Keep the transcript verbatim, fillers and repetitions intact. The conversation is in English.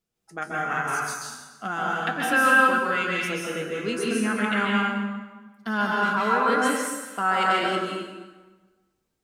about my last uh, episode. Working is like the big release coming out right now. Um, Powerless by